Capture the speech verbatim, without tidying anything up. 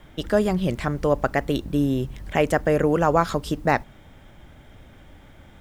อีกก็ยังเห็นทำตัวปกติดีใครจะไปรู้ล่ะว่าเขาคิดแบบ